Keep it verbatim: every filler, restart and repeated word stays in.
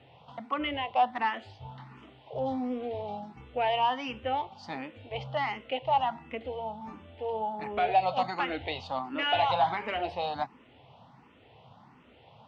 Le ponen acá atrás un cuadradito, sí. ¿Viste? Que es para que tu, tu espalda no toque espalda. con el piso, ¿no? No. Para que las vértebras no se...